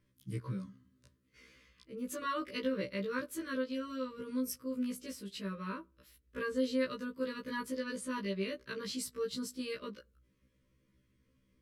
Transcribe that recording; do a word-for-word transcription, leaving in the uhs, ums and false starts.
Děkuju. Něco málo k Edovi. Eduard se narodil v Rumunsku v městě Suceava. V Praze žije od roku devatenáct set devadesát devět a v naší společnosti je od